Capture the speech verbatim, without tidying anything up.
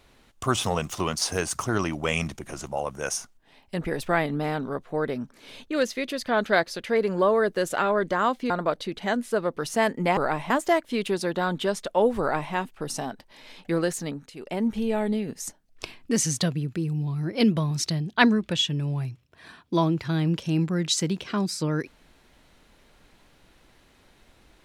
personal influence has clearly waned because of all of this. N P R's Brian Mann reporting. U S futures contracts are trading lower at this hour. Dow futures down about two-tenths of a percent. NASDAQ futures are down just over a half percent. You're listening to N P R News. This is W B U R in Boston. I'm Rupa Shenoy. Longtime Cambridge City Councilor